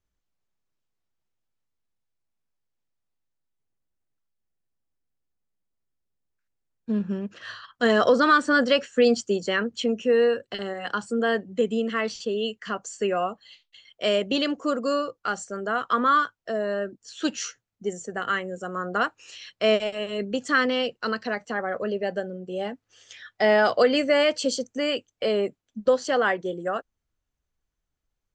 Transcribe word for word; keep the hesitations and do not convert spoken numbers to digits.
Hı hı. Eee, o zaman sana direkt Fringe diyeceğim. Çünkü, eee, aslında dediğin her şeyi kapsıyor. Eee, bilim kurgu aslında ama, eee, suç dizisi de aynı zamanda. Eee, bir tane ana karakter var, Olivia Dunham diye. Eee, Olivia'ya çeşitli, eee, dosyalar geliyor.